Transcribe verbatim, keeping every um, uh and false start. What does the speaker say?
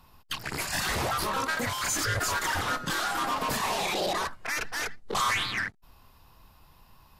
Diarrhea.